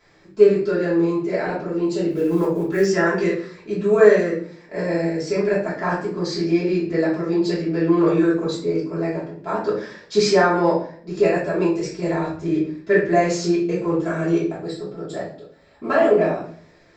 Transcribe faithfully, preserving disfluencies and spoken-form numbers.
territorialmente alla provincia di Belluno, compresi anche i due eh, sempre attaccati consiglieri della provincia di Belluno, io e il, il collega Puppato, ci siamo dichiaratamente schierati perplessi e contrari a questo progetto. Ma è una,